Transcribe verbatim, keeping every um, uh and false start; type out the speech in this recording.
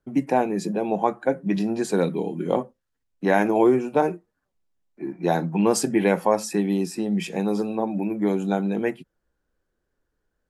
Bir tanesi de muhakkak birinci sırada oluyor. Yani o yüzden e, yani bu nasıl bir refah seviyesiymiş, en azından bunu gözlemlemek